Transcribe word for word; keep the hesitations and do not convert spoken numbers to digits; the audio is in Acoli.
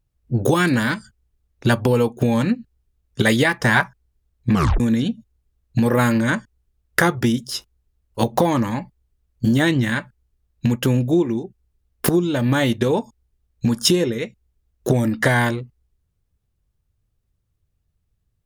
gwana, labolo kwon, layata, muni, muranga, kabic, okono, nyanya, mutungulu, pul lamaido, mucele, kwon kal.